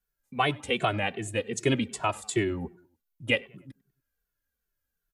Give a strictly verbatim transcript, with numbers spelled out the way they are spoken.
My take on that is that it's going to be tough to get